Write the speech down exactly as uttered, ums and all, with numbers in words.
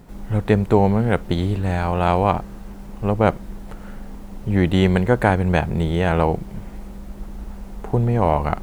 เราเตรียมตัวมาตั้งแต่ปีที่แล้วแล้วอะแล้วแบบอยู่ดีมันก็กลายเป็นแบบนี้อะเราพูดไม่ออกอะ